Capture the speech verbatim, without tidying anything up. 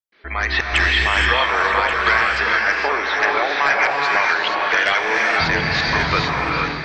My sisters, my brother, my friends, and my foes, and all my house lovers, that I will use in